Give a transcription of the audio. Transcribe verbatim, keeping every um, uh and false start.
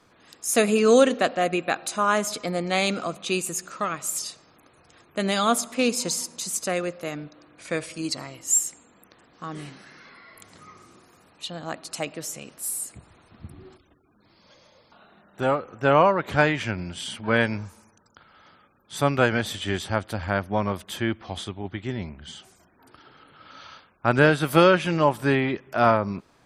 So he ordered that they be baptised in the name of Jesus Christ. Then they asked Peter to stay with them for a few days. Amen. Would you like to take your seats? There, there are occasions when Sunday messages have to have one of two possible beginnings. And there's a version of the um,